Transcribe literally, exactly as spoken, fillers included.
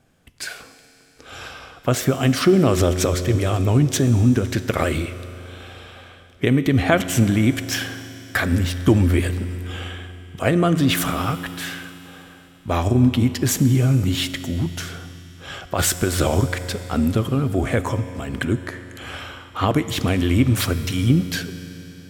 Was für ein schöner Satz aus dem Jahr neunzehnhundertdrei. Wer mit dem Herzen lebt, kann nicht dumm werden, weil man sich fragt, warum geht es mir nicht gut? Was besorgt andere? Woher kommt mein Glück? Habe ich mein Leben verdient